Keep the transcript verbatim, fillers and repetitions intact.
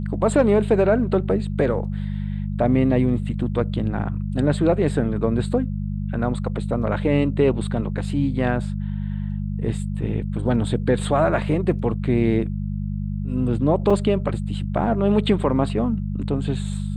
como eso a nivel federal en todo el país, pero también hay un instituto aquí en la, en la ciudad y es en donde estoy. Andamos capacitando a la gente, buscando casillas, este, pues bueno, se persuada a la gente porque pues no todos quieren participar, no hay mucha información, entonces